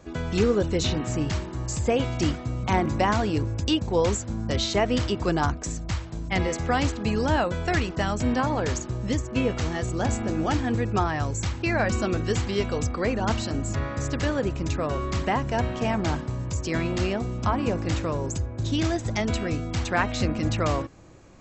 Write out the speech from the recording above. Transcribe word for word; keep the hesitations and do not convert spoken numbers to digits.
Fuel efficiency, safety, and value equals the Chevy Equinox, and is priced below thirty thousand dollars. This vehicle has less than one hundred miles. Here are some of this vehicle's great options: stability control, backup camera, steering wheel audio controls, keyless entry, traction control,